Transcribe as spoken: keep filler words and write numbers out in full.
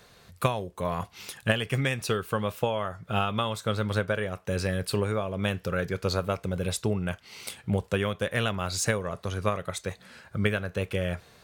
kaukaa. Eli mentor from afar. Ää, mä uskon semmoiseen periaatteeseen, että sulla on hyvä olla mentoreita, jotta sä et välttämättä edes tunne, mutta joiden elämää sä seuraat tosi tarkasti, mitä ne tekee,